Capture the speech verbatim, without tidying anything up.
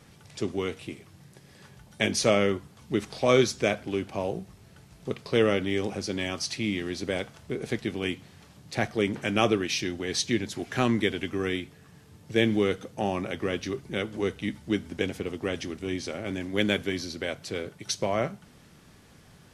to work here. And so we've closed that loophole. What Claire O'Neill has announced here is about effectively tackling another issue where students will come, get a degree, then work on a graduate, uh, work with the benefit of a graduate visa, and then when that visa is about to expire,